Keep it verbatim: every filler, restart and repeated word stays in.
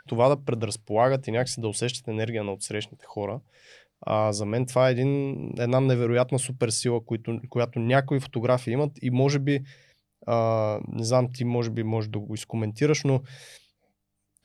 това да предразполагате и някакси да усещате енергия на отсрещните хора. А, за мен това е един, една невероятна суперсила, която, която някои фотографии имат и може би, а, не знам, ти може би може да го изкоментираш, но